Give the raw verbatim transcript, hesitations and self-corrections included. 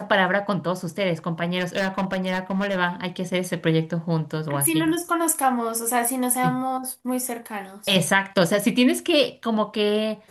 palabra con todos ustedes, compañeros. Oiga, compañera, ¿cómo le va? Hay que hacer ese proyecto juntos o Así no así. nos conozcamos, o sea, si no Sí. seamos muy cercanos. Exacto, o sea, si tienes que como que